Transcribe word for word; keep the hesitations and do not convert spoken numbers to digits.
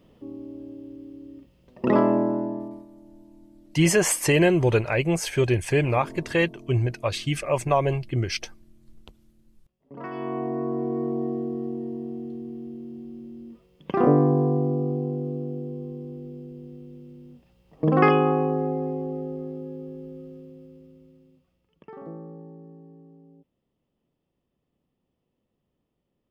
Diese Szenen wurden eigens für den Film nachgedreht und mit Archivaufnahmen gemischt.